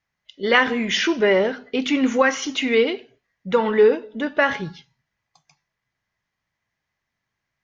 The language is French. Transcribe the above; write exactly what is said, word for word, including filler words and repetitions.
La rue Schubert est une voie située dans le de Paris.